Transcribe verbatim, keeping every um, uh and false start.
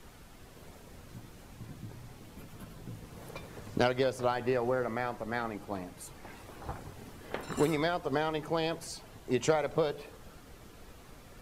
That'll give us an idea where to mount the mounting clamps. When you mount the mounting clamps, you try to put